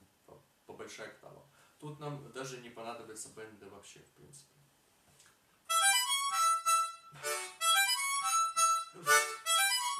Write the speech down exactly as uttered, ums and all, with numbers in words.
побольше октавов. Тут нам даже не понадобится бенды вообще, в принципе.